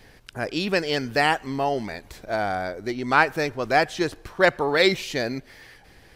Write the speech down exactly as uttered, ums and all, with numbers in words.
uh, even in that moment, uh, that you might think, well, that's just preparation